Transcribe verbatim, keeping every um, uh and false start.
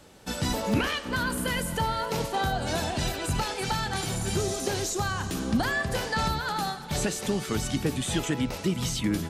Maintenant c'est Stouffer's, goût de choix, maintenant. C'est Stouffer's qui fait du surgelé délicieux